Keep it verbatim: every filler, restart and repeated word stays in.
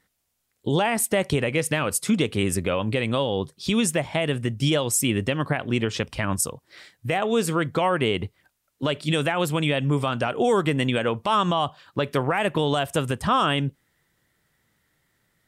last decade, I guess now it's two decades ago, I'm getting old, he was the head of the D L C, the Democrat Leadership Council. That was regarded like, you know, that was when you had move on dot org and then you had Obama, like the radical left of the time.